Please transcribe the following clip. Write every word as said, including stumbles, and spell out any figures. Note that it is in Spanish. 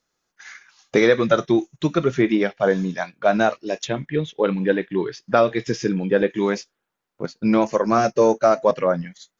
Te quería preguntar tú, ¿tú qué preferirías para el Milan? ¿Ganar la Champions o el Mundial de Clubes? Dado que este es el Mundial de Clubes, pues nuevo formato cada cuatro años.